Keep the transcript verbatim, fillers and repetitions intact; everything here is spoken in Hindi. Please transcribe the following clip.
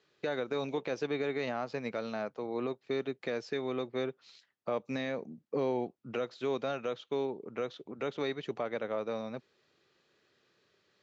क्या करते हैं, उनको कैसे भी करके यहाँ से निकलना है, तो वो लोग फिर कैसे, वो लोग फिर अपने ड्रग्स जो होता है, ड्रग्स को ड्रग्स ड्रग्स वहीं पे छुपा के रखा होता है उन्होंने।